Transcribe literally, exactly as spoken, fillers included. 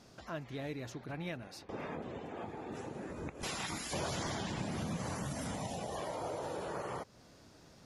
antiaéreas ucranianas.